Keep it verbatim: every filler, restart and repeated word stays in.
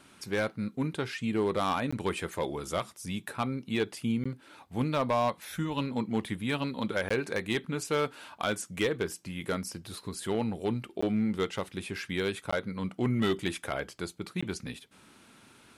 werden Unterschiede oder Einbrüche verursacht. Sie kann ihr Team wunderbar führen und motivieren und erhält Ergebnisse, als gäbe es die ganze Diskussion rund um wirtschaftliche Schwierigkeiten und Unmöglichkeit des Betriebes nicht.